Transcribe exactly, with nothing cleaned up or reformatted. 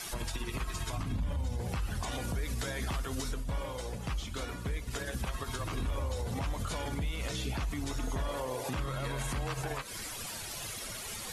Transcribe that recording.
She hit the spot, oh, I'm a big bag hunter with the bow. She got a big bag, never drop it low. Mama called me and she happy with the grow. Never ever fall for it.